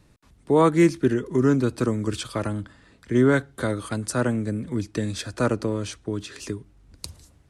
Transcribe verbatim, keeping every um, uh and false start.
Буагилбэр өрөөнд дотор өнгөрч гаран Ревеккаг ганцааранг нь үлдээн шатаар доош бууж эхлэв.